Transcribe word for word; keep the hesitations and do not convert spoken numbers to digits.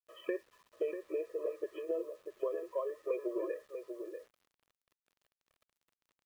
Strip takes place in the fictional, what is called Megoville.